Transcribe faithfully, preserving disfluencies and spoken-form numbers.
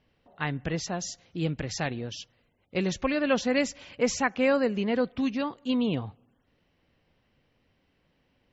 a empresas y empresarios. El expolio de los ERES es saqueo del dinero tuyo y mío.